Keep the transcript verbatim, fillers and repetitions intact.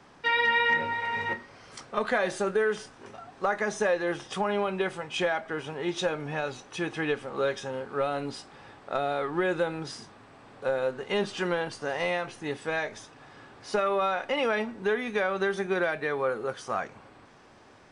Okay, so there's, like I say, there's twenty-one different chapters, and each of them has two or three different licks, and it runs uh, rhythms, uh, the instruments, the amps, the effects. So uh, anyway, there you go. There's a good idea what it looks like.